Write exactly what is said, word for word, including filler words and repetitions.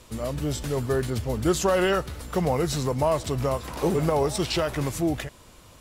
I'm just, you know, very disappointed. This right here, come on, this is a monster dunk. Ooh. But no, it's a Shaq in the Fool camp.